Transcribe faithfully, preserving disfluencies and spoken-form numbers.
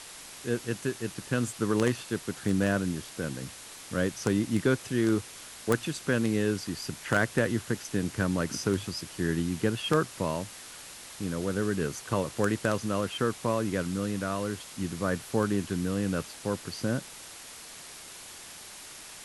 it, it, it depends the relationship between that and your spending, right? So you, you go through what your spending is, you subtract out your fixed income like Social Security, you get a shortfall, you know, whatever it is, call it forty thousand dollars shortfall, you got a million dollars, you divide forty into a million, that's four percent.